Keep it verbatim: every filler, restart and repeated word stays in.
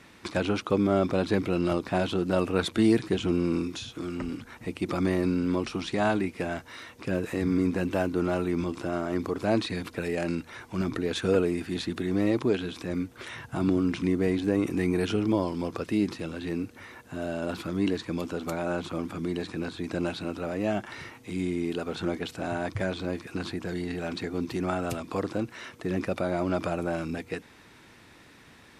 Casos com, per exemple, en el cas del Respir, que és un, un equipament molt social i que, que hem intentat donar-li molta importància, creant una ampliació de l'edifici primer, doncs estem amb uns nivells d'ingressos molt, molt petits, i la gent, eh, les famílies, que moltes vegades són famílies que necessiten anar-se'n a treballar, i la persona que està a casa, que necessita vigilància continuada, la porten, tenen que pagar una part d'aquest